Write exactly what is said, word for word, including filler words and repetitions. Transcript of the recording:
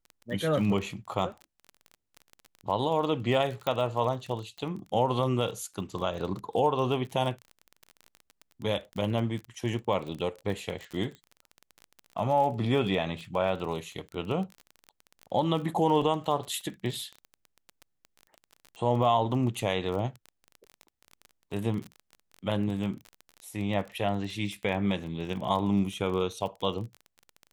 Ne kadar Üstüm başım kan. çalıştın? Vallahi orada bir ay kadar falan çalıştım. Oradan da sıkıntılı ayrıldık. Orada da bir tane ve benden büyük bir çocuk vardı. Dört beş yaş büyük. Ama o biliyordu yani işi. Bayağıdır o işi yapıyordu. Onunla bir konudan tartıştık biz. Sonra ben aldım bıçağı elime. Dedim ben dedim sizin yapacağınız işi hiç beğenmedim dedim. Aldım bıçağı böyle sapladım.